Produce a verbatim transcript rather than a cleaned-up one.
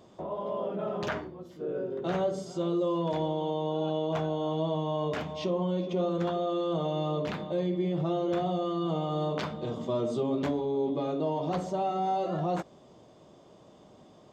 السلام شاه کرم ای بی حرم اغفر ذنوبنا حسن حسن